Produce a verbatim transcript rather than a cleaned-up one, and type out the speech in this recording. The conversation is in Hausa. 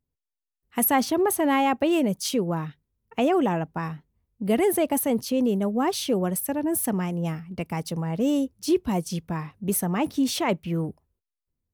Hasashen masana ya bayyana cewa a yau Laraba, garin zai kasance ne na washewar sararin samaniya da gajimare jifa-jifa bisa maki sha biyu.